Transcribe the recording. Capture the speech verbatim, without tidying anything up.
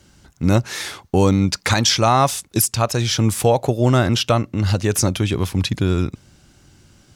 Ne? Und Kein Schlaf ist tatsächlich schon vor Corona entstanden, hat jetzt natürlich aber vom Titel